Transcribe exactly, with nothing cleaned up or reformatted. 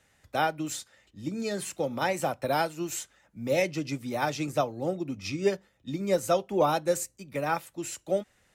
Dados, linhas com mais atrasos, média de viagens ao longo do dia, linhas autuadas e gráficos com